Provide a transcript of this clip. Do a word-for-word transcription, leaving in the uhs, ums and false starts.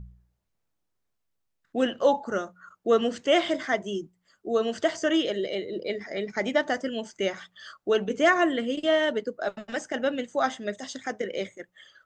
والأكرة ومفتاح الحديد ومفتاح سوري الحديدة بتاعت المفتاح، والبتاعة اللي هي بتبقى ماسكة الباب من فوق عشان ما يفتحش لحد الآخر،